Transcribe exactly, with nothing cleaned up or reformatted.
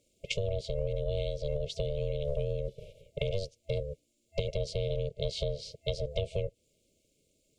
clueless in many ways in which they're learning and growing. And, just, and they don't say that it's just, it's a different